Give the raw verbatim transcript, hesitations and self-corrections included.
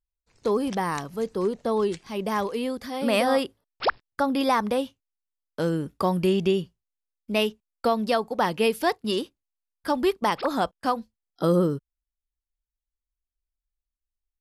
Tuổi bà với tuổi tôi hay đào yêu thế. Mẹ đó. Ơi, con đi làm đây. Ừ, con đi đi. Này, con dâu của bà ghê phết nhỉ? Không biết bà có hợp không? Ừ.